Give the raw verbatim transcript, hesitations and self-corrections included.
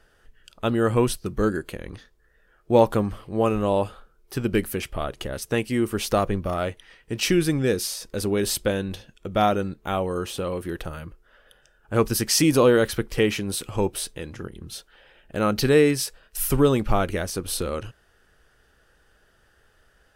I'm your host, the Burger King. Welcome, one and all, to the Big Fish Podcast. Thank you for stopping by and choosing this as a way to spend about an hour or so of your time. I hope this exceeds all your expectations, hopes, and dreams. And on today's thrilling podcast episode,